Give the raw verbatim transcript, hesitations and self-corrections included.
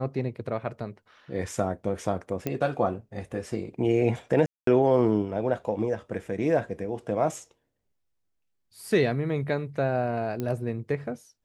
no tiene que trabajar tanto. Exacto, exacto. Sí, tal cual. Este, sí. ¿Y tenés algún, algunas comidas preferidas que te guste más? Sí, a mí me encantan las lentejas.